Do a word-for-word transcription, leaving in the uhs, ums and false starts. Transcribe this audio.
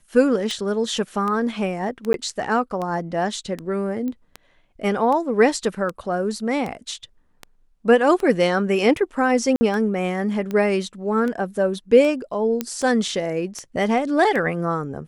foolish little chiffon hat which the alkali dust had ruined, and all the rest of her clothes matched. But over them the enterprising young man had raised one of those big old sunshades that had lettering on them.